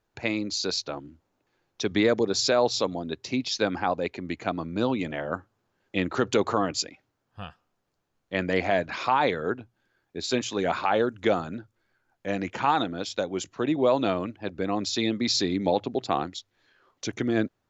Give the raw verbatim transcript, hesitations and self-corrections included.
paying system to be able to sell someone to teach them how they can become a millionaire in cryptocurrency. Huh. And they had hired, essentially a hired gun, an economist that was pretty well known, had been on C N B C multiple times, to come in